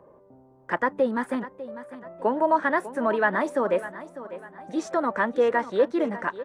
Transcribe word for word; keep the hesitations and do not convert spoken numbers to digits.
語っていません。今後も話すつもりはないそうです。技師との関係が冷え切る中、